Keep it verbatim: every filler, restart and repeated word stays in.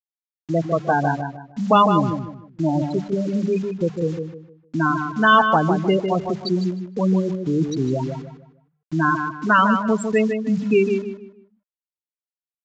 lekọtara mgbanwe n'ọchịchị ndị nkịtị na na-akwalite ọchịchị onye kwuo uche ya na na nkwụsị ike